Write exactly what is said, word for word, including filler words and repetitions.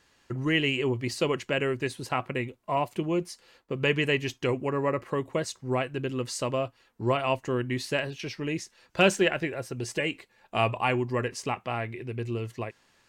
Really, it would be so much better if this was happening afterwards, but maybe they just don't want to run a ProQuest right in the middle of summer, right after a new set has just released. Personally, I think that's a mistake. Um, I would run it slap bang in the middle of like